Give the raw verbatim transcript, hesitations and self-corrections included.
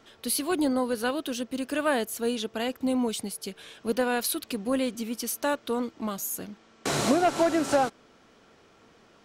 то сегодня новый завод уже перекрывает свои же проектные мощности, выдавая в сутки более девятисот тонн массы. Мы находимся